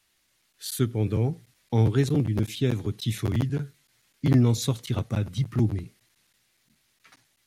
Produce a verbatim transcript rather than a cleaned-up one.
Cependant, en raison d'une fièvre typhoïde, il n'en sortira pas diplômé.